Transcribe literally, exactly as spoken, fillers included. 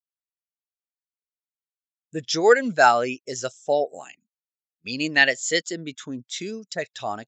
The Jordan Valley is a fault line, meaning that it sits in between two tectonic